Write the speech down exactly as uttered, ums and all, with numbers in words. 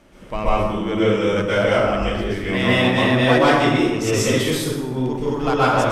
pendant le Dakar. mais mais mais wàcc bi c'est juste pour pour la